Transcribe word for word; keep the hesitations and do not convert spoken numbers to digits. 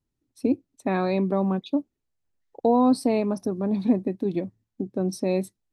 ¿sí? Sea hembra o macho, o se masturban enfrente tuyo. Entonces,